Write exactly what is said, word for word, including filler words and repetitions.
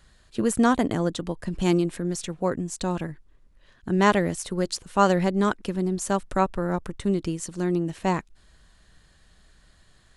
She was not an eligible companion for Mister Wharton's daughter, a matter as to which the father had not given himself proper opportunities of learning the fact.